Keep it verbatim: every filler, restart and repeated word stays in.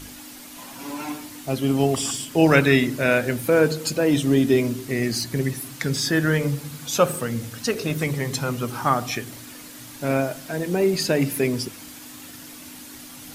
As we've all already uh, inferred, today's reading is going to be considering suffering, particularly thinking in terms of hardship. Uh, and it may say things